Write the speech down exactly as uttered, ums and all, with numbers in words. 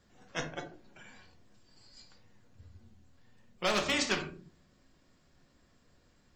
Well, the Feast of